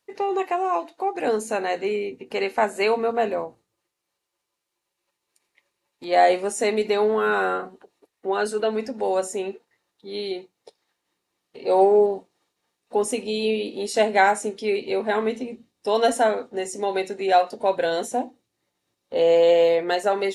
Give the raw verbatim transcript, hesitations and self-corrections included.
Então, naquela autocobrança, né? De, de querer fazer o meu melhor. E aí você me deu uma, uma ajuda muito boa, assim, que eu consegui enxergar, assim, que eu realmente tô nessa, nesse momento de autocobrança, é, mas ao mesmo